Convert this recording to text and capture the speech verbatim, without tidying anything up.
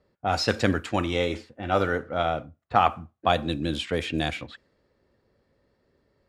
uh, September twenty-eighth and other uh, top Biden administration nationals.